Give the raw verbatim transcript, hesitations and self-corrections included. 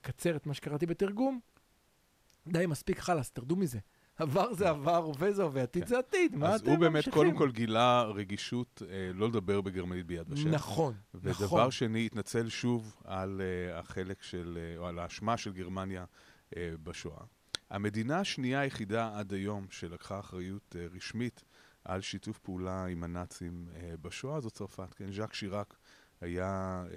קצר את מה שקראתי בתרגום, די, מספיק חלס, תרדו מזה. עבר זה עבר, הווה זה הווה, עתיד זה עתיד. אז הוא באמת קודם כל גילה רגישות לא לדבר בגרמנית ביד ושם. נכון, נכון. ודבר שני, התנצל שוב על החלק של, או על האשמה של גרמניה בשואה. המדינה השנייה היחידה עד היום שלקחה אחריות רשמית על שיתוף פעולה עם הנאצים בשואה, זו צרפת. כן, ז'אק שיראק היה